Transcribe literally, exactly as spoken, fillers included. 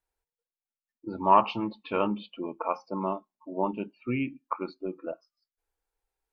The merchant turned to a customer who wanted three crystal glasses.